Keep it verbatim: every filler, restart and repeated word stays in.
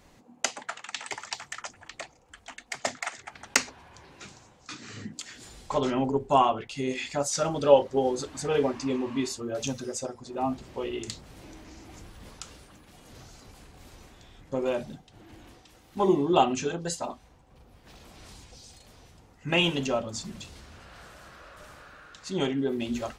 Qua dobbiamo gruppare perché cazzeremo troppo. Sapete quanti game ho visto che la gente cazzerà così tanto e poi... poi perde. Ma lui là non ci dovrebbe stare. Main Jar, signori. Signori, lui è main Jar.